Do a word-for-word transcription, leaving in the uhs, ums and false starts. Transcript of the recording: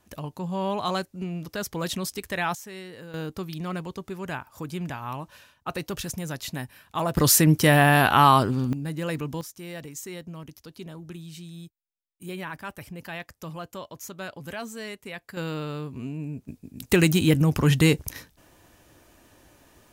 alkohol, ale do té společnosti, která si to víno nebo to pivo dá, chodím dál a teď to přesně začne. Ale prosím tě a nedělej blbosti a dej si jedno, teď to ti neublíží. Je nějaká technika, jak tohleto od sebe odrazit, jak ty lidi jednou proždy